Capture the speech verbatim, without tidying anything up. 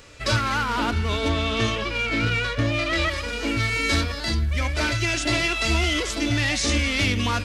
Δυο καρδιές με έχουν στη μέση.